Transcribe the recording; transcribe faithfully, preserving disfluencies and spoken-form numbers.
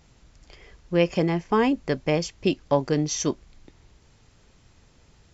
Where Can I Find The Best Pig Organ Soup